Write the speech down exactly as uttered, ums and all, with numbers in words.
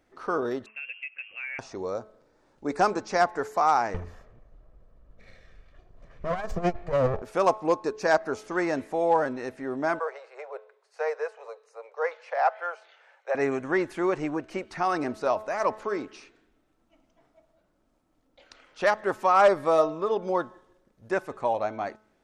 Courage, Joshua. We come to chapter five. Well, last week, uh, Philip looked at chapters three and four, and if you remember, he, he would say this was a, some great chapters, that he would read through it. He would keep telling himself, that'll preach. Chapter five, a little more difficult, I might.